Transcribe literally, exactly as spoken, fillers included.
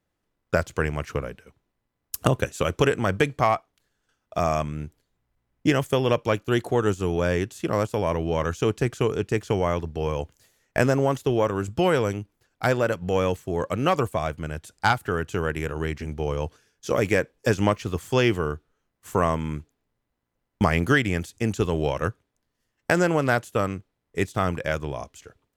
That's pretty much what I do. Okay, so I put it in my big pot. Um, you know, fill it up like three quarters of the way. It's, you know, that's a lot of water. So it takes, a, it takes a while to boil. And then once the water is boiling, I let it boil for another five minutes after it's already at a raging boil. So I get as much of the flavor from my ingredients into the water. And then when that's done, it's time to add the lobster.